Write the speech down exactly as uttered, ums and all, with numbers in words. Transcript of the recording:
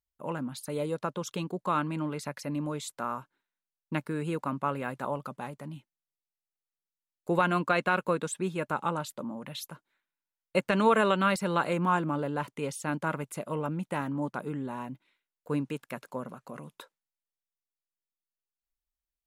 olemassa ja jota tuskin kukaan minun lisäkseni muistaa, näkyy hiukan paljaita olkapäitäni. Kuvan on kai tarkoitus vihjata alastomuudesta, että nuorella naisella ei maailmalle lähtiessään tarvitse olla mitään muuta yllään kuin pitkät korvakorut.